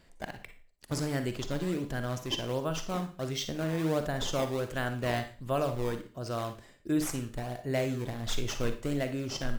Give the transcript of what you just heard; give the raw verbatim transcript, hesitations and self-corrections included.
Az ajándék is nagyon jó, utána azt is elolvastam, az is egy nagyon jó hatással volt rám, de valahogy az a őszinte leírás, és hogy tényleg ő sem